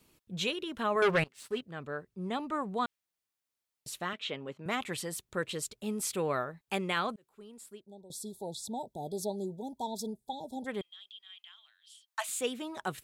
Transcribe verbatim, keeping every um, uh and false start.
J D Power ranked Sleep Number number one satisfaction with mattresses purchased in-store. And now the Queen Sleep Number C four Smart Bed is only one thousand five hundred ninety-nine dollars, a saving of